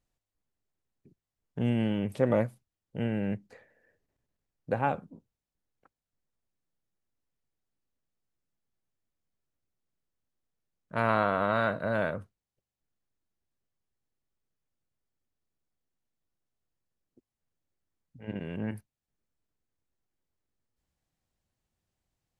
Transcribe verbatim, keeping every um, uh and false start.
อืมใช่ไหมอืมแต่ถ้าอ่าอ่าอืม